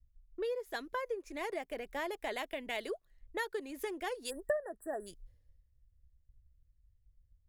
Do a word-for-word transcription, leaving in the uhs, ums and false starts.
మీరు సంపాదించిన రకరకాల కళాఖండాలు నాకు నిజంగా ఎంతో నచ్చాయి.